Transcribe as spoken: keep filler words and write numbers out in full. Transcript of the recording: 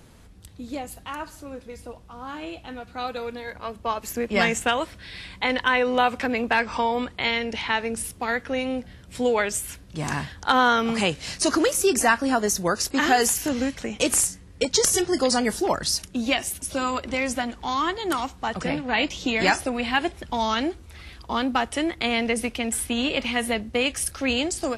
Yes, absolutely. So I am a proud owner of Bob Sweet yeah. myself, and I love coming back home and having sparkling floors. Yeah. Um, okay. So can we see exactly how this works? Because absolutely. It's it just simply goes on your floors. Yes. So there's an on and off button okay. right here. Yep. So we have it on, on button, and as you can see, it has a big screen. So